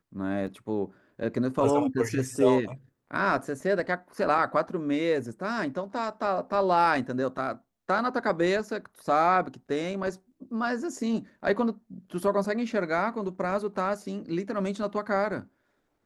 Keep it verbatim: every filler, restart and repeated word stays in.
né? Tipo, é que nem Fazer falou um uma projeção, T C C. né? Ah, T C C daqui a, sei lá, quatro meses. Tá, então tá, tá, tá lá, entendeu? Tá, tá na tua cabeça, que tu sabe que tem, mas, mas assim, aí quando tu só consegue enxergar quando o prazo tá assim, literalmente na tua cara.